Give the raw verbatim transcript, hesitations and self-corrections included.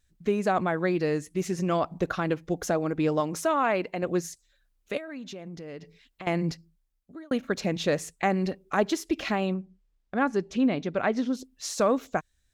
these aren't my readers. This is not the kind of books I want to be alongside. And it was very gendered and really pretentious. And I just became, I mean, I was a teenager, but I just was so fascinated